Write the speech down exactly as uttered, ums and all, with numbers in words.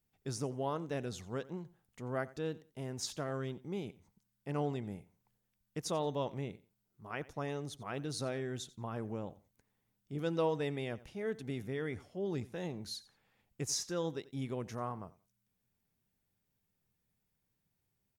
is the one that is written, directed, and starring me, and only me. It's all about me, my plans, my desires, my will. Even though they may appear to be very holy things, it's still the ego drama.